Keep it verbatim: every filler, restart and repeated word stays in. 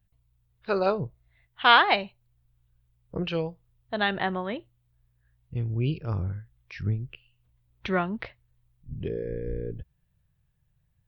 Hello. Hi. I'm Joel. And I'm Emily. And we are Drink Drunk Dead.